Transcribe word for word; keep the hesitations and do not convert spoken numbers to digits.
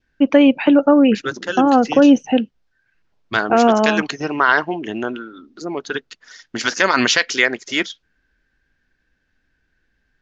إيه طيب حلو قوي. مش بتكلم اه كتير. كويس حلو. ما اه مش بتكلم اه كتير معاهم، لان ال- زي ما قلت لك، مش بتكلم عن مشاكل يعني كتير.